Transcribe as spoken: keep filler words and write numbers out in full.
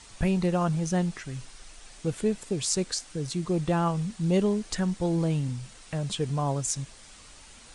painted on his entry. "The fifth or sixth as you go down Middle Temple Lane," answered Mollison.